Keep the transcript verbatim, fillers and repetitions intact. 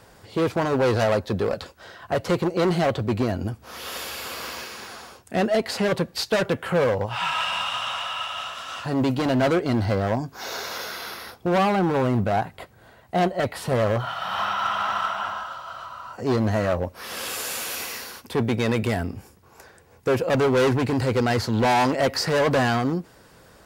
Here's one of the ways I like to do it. I take an inhale to begin, and exhale to start to curl, and begin another inhale while I'm rolling back, and exhale, inhale, to begin again. There's other ways we can take a nice long exhale down,